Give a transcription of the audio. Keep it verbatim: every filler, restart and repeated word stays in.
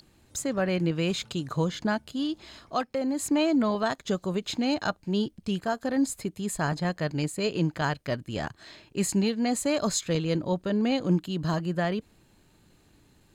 सबसे बड़े निवेश की घोषणा की और टेनिस में नोवाक जोकोविच ने अपनी टीकाकरण स्थिति साझा करने से इनकार कर दिया। इस निर्णय से ऑस्ट्रेलियन ओपन में उनकी भागीदारी